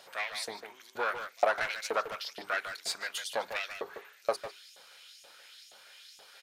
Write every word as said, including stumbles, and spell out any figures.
Então, sem dúvida, para a garantia da continuidade do crescimento sustentável das